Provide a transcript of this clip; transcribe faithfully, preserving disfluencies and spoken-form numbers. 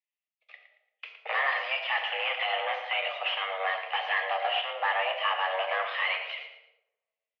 من از یه کتونی قرمز خیلی خوشم اومد و زن داداشم برای تولدم خرید.